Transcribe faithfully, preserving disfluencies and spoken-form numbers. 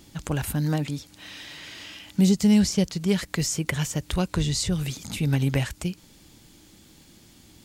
pour la fin de ma vie. Mais je tenais aussi à te dire que c'est grâce à toi que je survis. Tu es ma liberté.